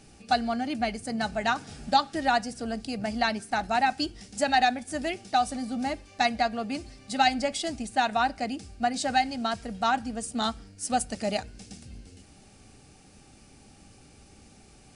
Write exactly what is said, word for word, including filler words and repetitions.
Pulmonary medicine नववड़ा doctor Rajesh Solanki महिलानी सारवार आपी, जेमां remdesivir, टॉसिलिजुमेब, पेंटाग्लोबिन जेवा इंजेक्शनथी सारवार करी मनीषाबेनने मात्र बार दिवसमां स्वस्थ कर्या।